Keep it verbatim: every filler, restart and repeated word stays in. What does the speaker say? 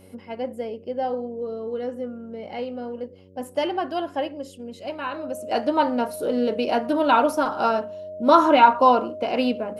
حاجات زي كده و- ولازم قايمة ولازم. بس تقريبا دول الخليج مش مش قايمة عامة، بس بيقدمها لنفسه اللي بيقدموا للعروسة آه، مهر عقاري تقريبا.